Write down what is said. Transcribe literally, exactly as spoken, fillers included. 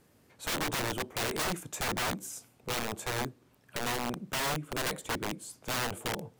So what we'll do is we'll play E for two beats, one and two, and then B for the next two beats, three and four.